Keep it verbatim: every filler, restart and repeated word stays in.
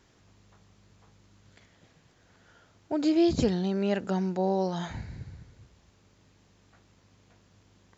удивительный мир гамбола